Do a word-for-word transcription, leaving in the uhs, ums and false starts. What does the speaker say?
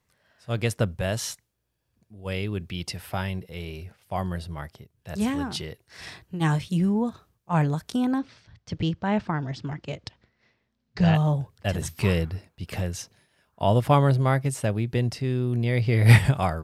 So I guess the best way would be to find a farmer's market that's yeah. legit. Now, if you are lucky enough to be by a farmer's market, go. That, that is good because all the farmers markets that we've been to near here are